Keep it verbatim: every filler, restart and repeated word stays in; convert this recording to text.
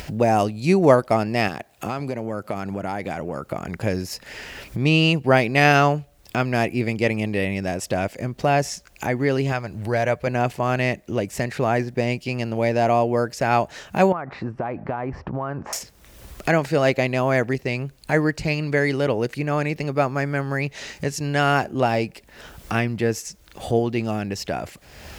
well, you work on that. I'm going to work on what I got to work on, because me right now, I'm not even getting into any of that stuff. And plus, I really haven't read up enough on it, like centralized banking and the way that all works out. I watched Zeitgeist once. I don't feel like I know everything. I retain very little. If you know anything about my memory, it's not like I'm just holding on to stuff.